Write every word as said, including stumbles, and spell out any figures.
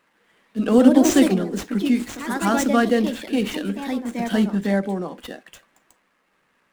An audible signal is produced for passive identification of the type of airborne object.